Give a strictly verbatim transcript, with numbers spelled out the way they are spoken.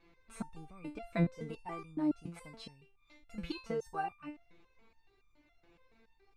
something very different in the early nineteenth century. Computers were